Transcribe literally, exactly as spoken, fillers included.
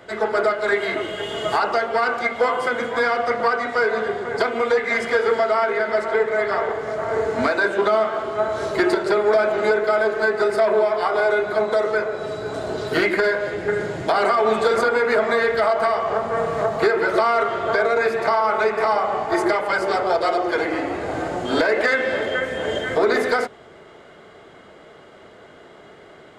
को पैदा करेगी। आतंकवाद की कौन से कितने आतंकवादी पर जन्म लेगी, इसके जिम्मेदार यहाँ का स्टेट रहेगा। मैंने सुना कि चंचलगुड़ा जूनियर कॉलेज में जलसा हुआ आलर एनकाउंटर पे, ठीक है, बारह उस जलसे में भी हमने ये कहा था कि वकार टेररिस्ट था नहीं था, इसका फैसला तो अदालत करेगी, लेकिन पुलिस का